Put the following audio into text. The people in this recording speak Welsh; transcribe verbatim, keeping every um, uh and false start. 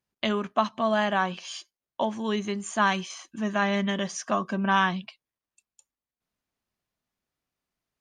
yw'r bobl eraill o flwyddyn saith fyddai yn yr ysgol Gymraeg.